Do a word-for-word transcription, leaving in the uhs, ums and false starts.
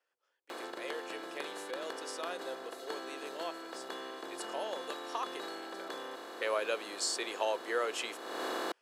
because Mayor Jim Kenney failed to sign them before leaving office. It's called a pocket veto. K Y W's City Hall Bureau Chief